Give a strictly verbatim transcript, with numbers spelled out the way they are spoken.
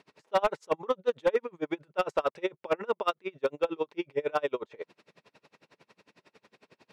વિસ્તાર સમૃદ્ધ જૈવ વિવિધતા સાથે પર્ણપાતી જંગલોથી ઘેરાયેલો છે.